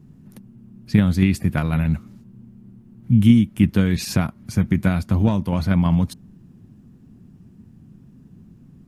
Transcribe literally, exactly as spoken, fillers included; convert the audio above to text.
Siinä on siisti tällainen giikki töissä. Se pitää sitä huoltoasemaa, mutta